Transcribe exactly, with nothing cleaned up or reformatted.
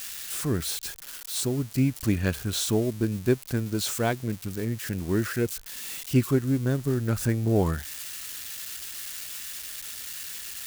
First, so deeply had his soul been dipped in this fragment of ancient worship, he could remember nothing more.